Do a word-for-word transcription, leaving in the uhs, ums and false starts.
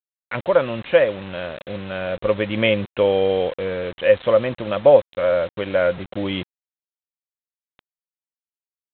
ancora non c'è un, un provvedimento, eh, è solamente una bozza quella di cui